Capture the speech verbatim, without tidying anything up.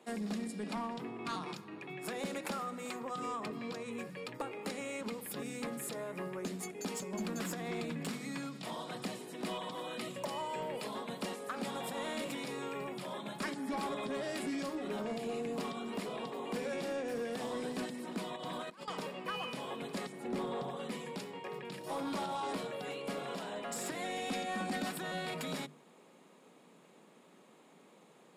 Enemies become, uh, they may call me one way, but they will flee in seven ways. So I'm gonna thank you for my testimony. Oh, for my testimony. I'm gonna thank you for my testimony. I'm gonna praise you. I'm gonna give you all the glory. Yeah. For my testimony. Come on, come on. For my testimony. Oh Lord, say I'm gonna thank you.